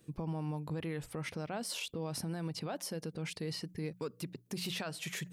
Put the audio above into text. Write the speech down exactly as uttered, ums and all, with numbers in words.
по-моему, говорили в прошлый раз, что основная мотивация — это то, что если ты... Вот, типа, ты сейчас чуть-чуть